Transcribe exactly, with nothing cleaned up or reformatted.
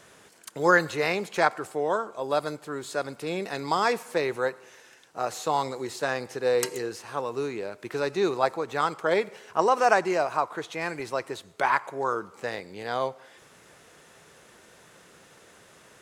We're in James chapter four, eleven through seventeen, and my favorite uh, song that we sang today is Hallelujah, because I do like what John prayed. I love that idea of how Christianity is like this backward thing, you know?